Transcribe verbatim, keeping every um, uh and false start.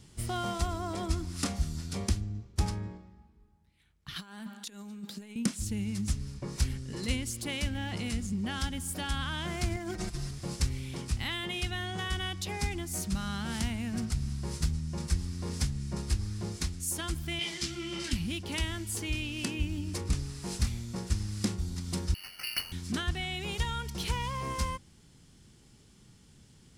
Hot tone places, Liz Taylor is not his style, and even Lana Turner smile. Something he can't see. My baby don't care.